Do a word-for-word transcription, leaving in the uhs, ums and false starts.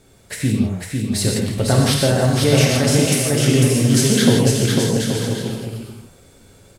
к фильму, к фильму все-таки, потому что я еще про сеть не слышал, не слышал, не слышал.